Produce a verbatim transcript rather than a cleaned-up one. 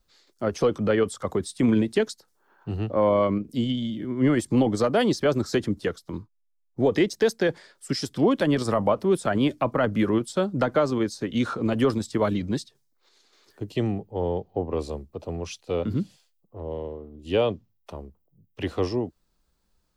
человеку дается какой-то стимульный текст, uh-huh. и у него есть много заданий, связанных с этим текстом. Вот, и эти тесты существуют, они разрабатываются, они апробируются, доказывается их надежность и валидность. Каким о, образом? Потому что uh-huh. э, я там прихожу